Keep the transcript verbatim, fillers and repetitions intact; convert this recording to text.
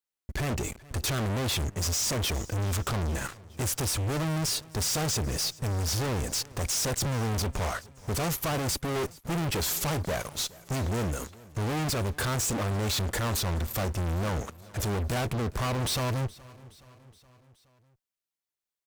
Pending, determination is essential in overcoming them. It's this willingness, decisiveness, and resilience that sets Marines apart. With our fighting spirit, we don't just fight battles, we win them. Marines are the constant our nation counts on to fight the unknown, and through adaptable problem solving,